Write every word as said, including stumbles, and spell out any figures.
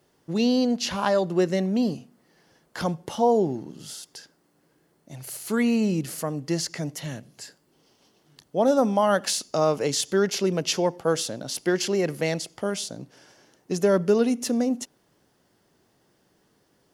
weaned child within me, composed and freed from discontent. One of the marks of a spiritually mature person, a spiritually advanced person, is their ability to maintain